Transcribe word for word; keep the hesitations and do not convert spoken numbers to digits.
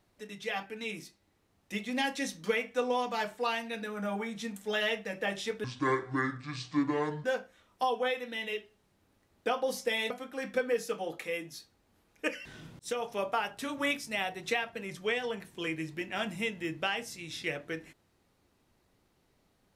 to the Japanese. Did you not just break the law by flying under a Norwegian flag that that ship is not registered on? The, oh, wait a minute. Double standard, perfectly permissible, kids. So for about two weeks now, the Japanese whaling fleet has been unhindered by Sea Shepherd.